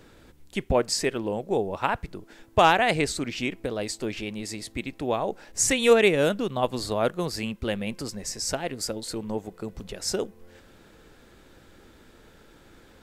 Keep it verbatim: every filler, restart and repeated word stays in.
que pode ser longo ou rápido, para ressurgir pela histogênese espiritual, senhoreando novos órgãos e implementos necessários ao seu novo campo de ação.